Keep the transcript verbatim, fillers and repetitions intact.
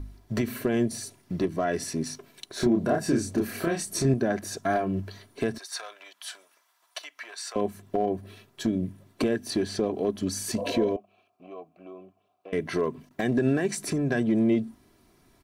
different devices. So that is the first thing that I'm here to tell you, to keep yourself or to get yourself or to secure your Bloom AirDrop. And the next thing that you need